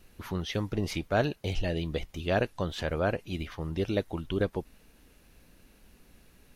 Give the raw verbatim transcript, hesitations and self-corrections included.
Su función principal es la de investigar, conservar y difundir la cultura popular.